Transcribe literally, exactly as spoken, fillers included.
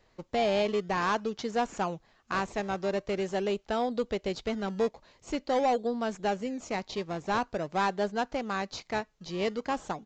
O P L da adultização. A senadora Tereza Leitão, do P T de Pernambuco, citou algumas das iniciativas aprovadas na temática de educação.